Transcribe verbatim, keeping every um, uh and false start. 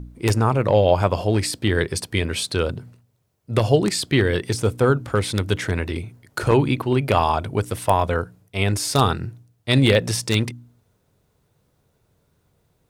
is not at all how the Holy Spirit is to be understood. The Holy Spirit is the third person of the Trinity, co-equally God with the Father and Son, and yet distinct